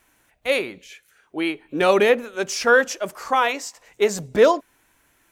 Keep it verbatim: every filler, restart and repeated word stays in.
age. We noted that the church of Christ is built